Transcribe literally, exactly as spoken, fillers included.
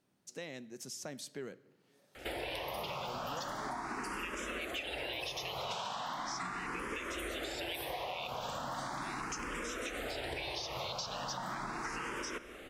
Stand, it's the same spirit.